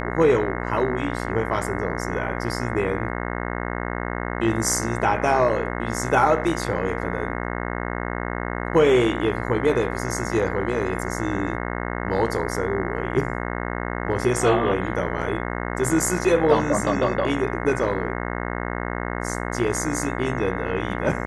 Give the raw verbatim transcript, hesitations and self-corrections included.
不会有毫无预期会发生这种事啊，就是连陨石打到陨石打到地球也可能会也毁灭的也不是世界，毁灭的也只是某种生物而已，某些生物而已，你懂吗？就是世界末日是因那种解释是因人而异的。